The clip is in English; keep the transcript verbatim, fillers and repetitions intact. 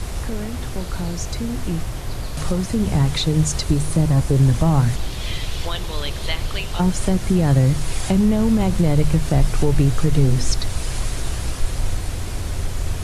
Current will cause two opposing actions to be set up in the bar. One will exactly offset the other, and no magnetic effect will be produced.